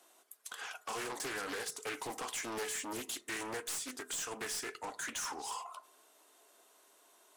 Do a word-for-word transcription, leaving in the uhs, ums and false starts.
Orientée vers l'est, elle comporte une nef unique et une abside surbaissée en cul-de-four.